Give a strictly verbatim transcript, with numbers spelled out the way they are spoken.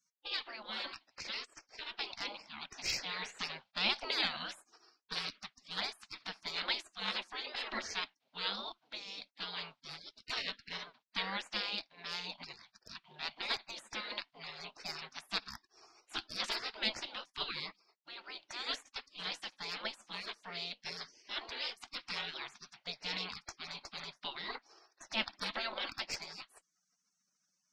Hey everyone, just popping in here to share some big news that the list of the family Spotify membership will be going back up on Thursday, May ninth, midnight Eastern, nine p.m. Pacific. So as I had mentioned before, we reduced the price of family Spotify by hundreds of dollars at the beginning of twenty twenty-four to give everyone a chance